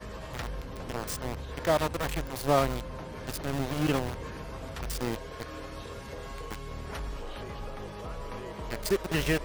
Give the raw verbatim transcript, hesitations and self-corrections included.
Vlastně čeká na to naše pozvání, že jsme mu vírou. Jak si udržet